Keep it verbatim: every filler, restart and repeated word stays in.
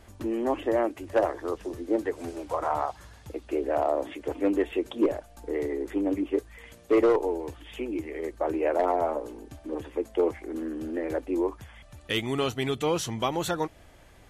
no se dan quizás lo suficiente como para eh, que la situación de sequía eh, finalice, pero oh, sí eh, paliará los efectos mm, negativos. En unos minutos vamos a...